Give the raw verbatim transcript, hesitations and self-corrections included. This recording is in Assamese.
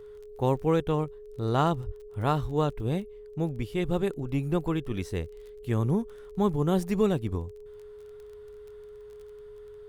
কৰ্পোৰেটৰ লাভ হ্ৰাস হোৱাটোৱে মোক বিশেষভাৱে উদ্বিগ্ন কৰি তুলিছে কিয়নো মই বোনাছ দিব লাগিব।